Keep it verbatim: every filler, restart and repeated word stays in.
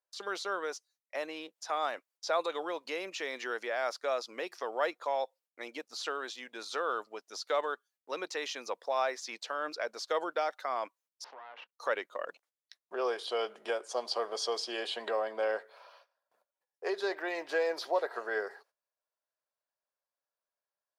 customer service anytime. Sounds like a real game changer if you ask us. Make the right call and get the service you deserve with Discover. Limitations apply. See terms at discover.com slash credit card. Really should get some sort of association going there. A J Green, James, what a career.